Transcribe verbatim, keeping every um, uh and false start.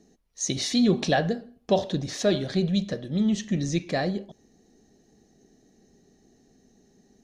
Ces phylloclades portent des feuilles réduites à de minuscules écailles